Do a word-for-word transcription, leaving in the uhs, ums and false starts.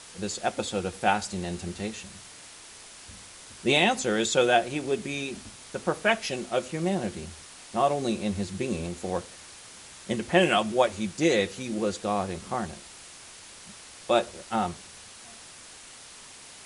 this episode of fasting and temptation? The answer is so that he would be the perfection of humanity, not only in his being, for independent of what he did, he was God incarnate. But um,